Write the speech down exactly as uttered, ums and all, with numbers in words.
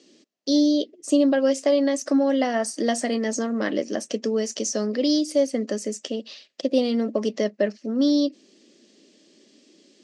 Y sin embargo, esta arena es como las, las arenas normales, las que tú ves que son grises, entonces que, que tienen un poquito de perfumito.